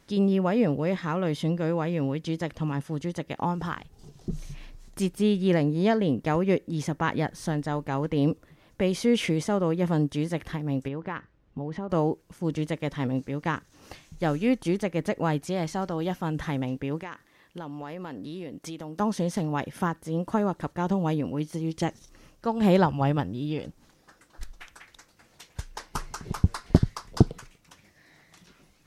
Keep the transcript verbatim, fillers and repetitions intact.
建議委員會考慮選舉委員會主席同埋副主席嘅安排。截至二零二一年九月二十八日上晝九點，秘書處收到一份主席提名表格，冇收到副主席嘅提名表格。由於主席嘅職位只係收到一份提名表格，林偉文議員自動當選成為發展規劃及交通委員會主席。恭喜林偉文議員。